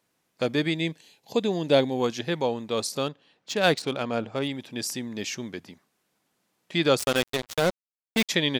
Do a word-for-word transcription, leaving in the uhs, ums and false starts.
و ببینیم خودمون در مواجهه با اون داستان چه عکس العمل‌هایی میتونستیم نشون بدیم. توی داستان امشب یک چنین